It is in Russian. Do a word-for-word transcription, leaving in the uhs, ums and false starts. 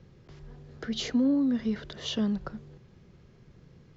почему умер евтушенко